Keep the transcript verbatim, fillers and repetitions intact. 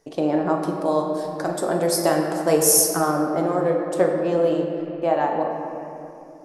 and how people come to understand place um, in order to really get at what